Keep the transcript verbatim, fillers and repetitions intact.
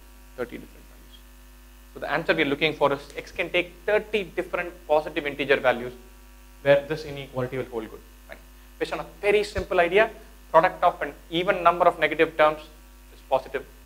thirty different values. So the answer we are looking for is x can take thirty different positive integer values where this inequality will hold good. Right? Based on a very simple idea, product of an even number of negative terms is positive,